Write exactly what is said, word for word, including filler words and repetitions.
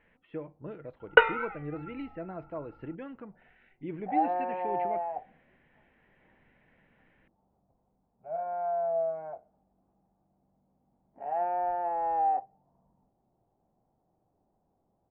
Все, мы расходимся. И вот они развелись, она осталась с ребенком и влюбилась в следующего чувака.